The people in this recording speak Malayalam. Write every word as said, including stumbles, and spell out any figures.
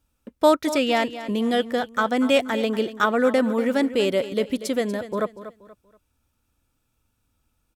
റിപ്പോർട്ട് ചെയ്യാൻ നിങ്ങൾക്ക് അവന്റെ അല്ലെങ്കിൽ അവളുടെ മുഴുവൻ പേര് ലഭിച്ചുവെന്ന് ഉറപ്പുവരുത്തുക.